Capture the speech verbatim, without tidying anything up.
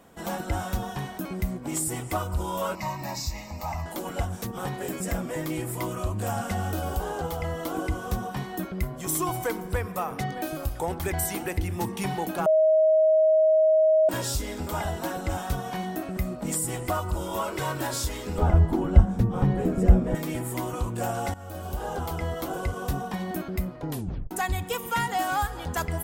Nisipokuona nashindwa kula, mapenzi yamenivuruga. Yusuf Mpemba, complexible kimo kimo ka. Nashindwa lala, nisipokuona nashindwa kula, mapenzi yamenivuruga. Tanikifa leo nitakufa.